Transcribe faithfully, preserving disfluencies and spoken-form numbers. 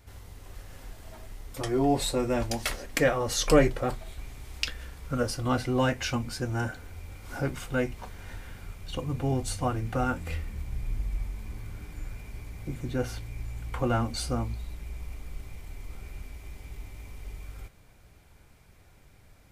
We also then want to get our scraper, and there's some nice light trunks in there. Hopefully stop the board sliding back. You can just pull out some